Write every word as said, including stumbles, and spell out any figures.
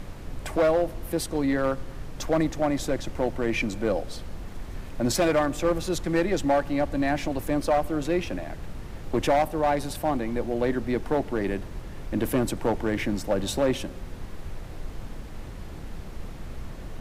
twelve fiscal year twenty twenty-six appropriations bills. And the Senate Armed Services Committee is marking up the National Defense Authorization Act, which authorizes funding that will later be appropriated in defense appropriations legislation.